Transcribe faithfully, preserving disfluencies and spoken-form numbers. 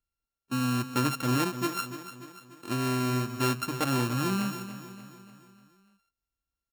y perros calientes. Eh, de hecho, para los niños